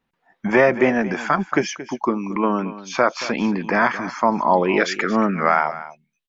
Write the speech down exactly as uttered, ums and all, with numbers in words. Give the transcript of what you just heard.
Wêr binne de famkesboeken bleaun sa't se yn de dagen fan alear skriuwen waarden?